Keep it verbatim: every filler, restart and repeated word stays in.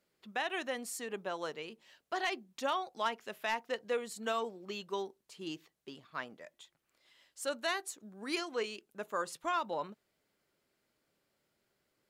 better than suitability, but I don't like the fact that there's no legal teeth behind it. So that's really the first problem.